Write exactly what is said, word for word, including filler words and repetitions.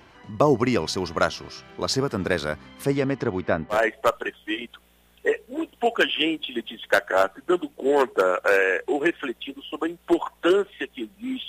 Va obrir els seus braços. La seva tendresa feia metre vuitanta. Mas para prefeito, é muito pouca gente, Letícia Cacá, se dando conta é, ou refletindo sobre a importância que existe